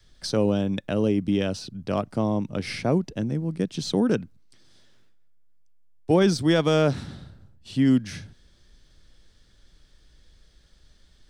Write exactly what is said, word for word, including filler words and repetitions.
X O N L A B S dot com a shout, and they will get you sorted. Boys, we have a huge